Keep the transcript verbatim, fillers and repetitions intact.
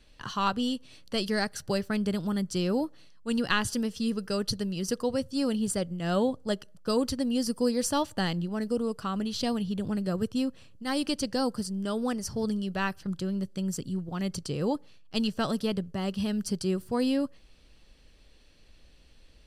hobby that your ex-boyfriend didn't want to do, when you asked him if he would go to the musical with you and he said no, like, go to the musical yourself then. You want to go to a comedy show and he didn't want to go with you? Now you get to go because no one is holding you back from doing the things that you wanted to do and you felt like you had to beg him to do for you.